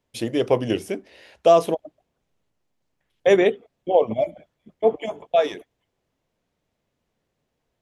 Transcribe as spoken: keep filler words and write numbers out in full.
şey de yapabilirsin. Daha sonra evet normal. Yok yok hayır.